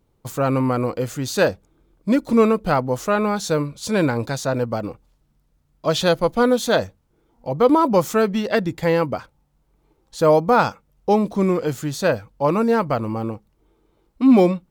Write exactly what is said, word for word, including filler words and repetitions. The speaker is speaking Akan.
abɔfra no ma no ɛfiri sɛ ne kunu no pɛ abɔfra no asɛm sene nankasa ne ba no. Ɔhyɛ papa no sɛ ɔbɛma abɔfra bi adi kan aba. Sɛ ɔba a ɔnku no ɛfiri sɛ ɔno ne aba no ma no. Mmom